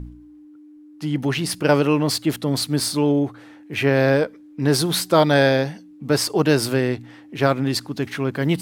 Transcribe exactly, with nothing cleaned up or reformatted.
té boží spravedlnosti v tom smyslu, že nezůstane bez odezvy žádný skutek člověka. Nic